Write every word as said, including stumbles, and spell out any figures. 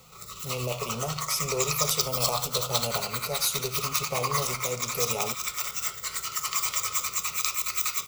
Nella prima, Silori faceva una rapida panoramica sulle principali novità editoriali